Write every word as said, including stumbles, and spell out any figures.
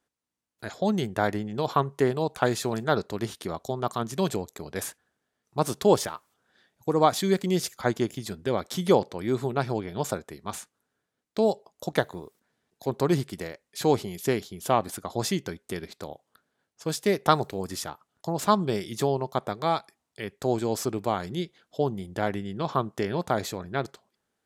本人代理人の判定の対象になる取引はこんな感じの状況です。まず当社。これは収益認識会計基準では企業というふうな表現をされています。と、顧客。この取引で商品、製品、サービスが欲しいと言っている人。そして他の当事者。このさんめい以上の方が登場する場合に本人代理人の判定の対象になると